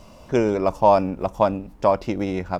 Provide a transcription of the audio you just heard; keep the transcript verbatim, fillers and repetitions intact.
คือละครละครจอทีวีครับ